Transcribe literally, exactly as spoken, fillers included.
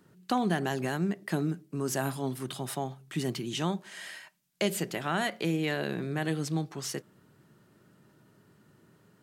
tant d'amalgames comme Mozart rend votre enfant plus intelligent, et cetera. Et euh, malheureusement pour cette